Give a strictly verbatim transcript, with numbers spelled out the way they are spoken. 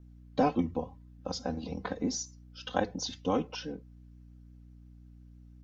Darüber, was ein Lenker ist, streiten sich deutsche